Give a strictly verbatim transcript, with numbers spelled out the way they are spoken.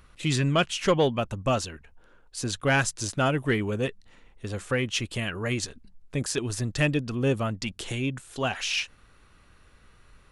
She's in much trouble about the buzzard. Says Grass does not agree with it, is afraid she can't raise it. Thinks it was intended to live on decayed flesh.